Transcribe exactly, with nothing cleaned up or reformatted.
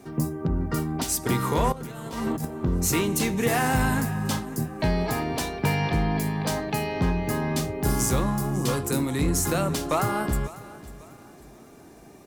С приходом сентября золотом листопад